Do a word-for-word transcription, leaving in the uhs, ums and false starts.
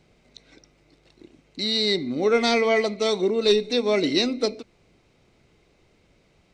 ఈ మూడనాళ్ళ వాళ్ళంతా గురువులు అయితే వాళ్ళు ఏం తత్వం